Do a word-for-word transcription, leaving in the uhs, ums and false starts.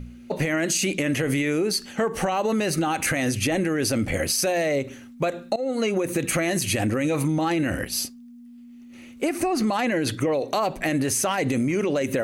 Parents she interviews, her problem is not transgenderism per se, but only with the transgendering of minors. If those minors grow up and decide to mutilate their